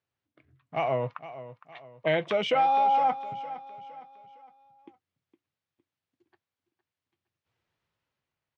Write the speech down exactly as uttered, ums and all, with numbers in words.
Uh-oh. Uh-oh. Uh-oh. It's a shot!